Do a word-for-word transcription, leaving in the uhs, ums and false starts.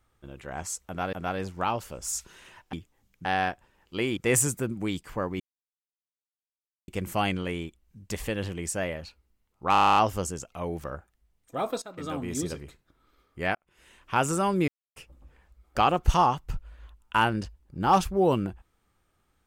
an address, and that and that is Ralphus. Uh, Lee, this is the week where we can finally definitively say it. Ralphus is over. Ralphus had his own W C W. Music. Yeah, has his own music, got a pop, and not one,